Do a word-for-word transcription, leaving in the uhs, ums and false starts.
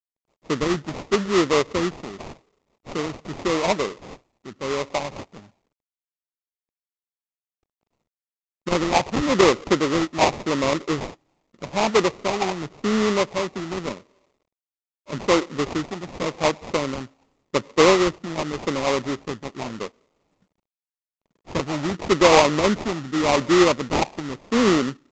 So they disfigure their faces so as to show others that they are fasting. Now the alternative to the weight loss lament is the habit of following the theme of healthy living. And so this isn't a self-help sermon, but bear with me on this analogy for a bit longer. Several weeks ago I mentioned the idea of adopting a theme